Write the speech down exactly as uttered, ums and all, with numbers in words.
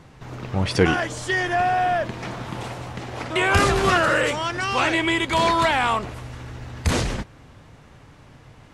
もう一人。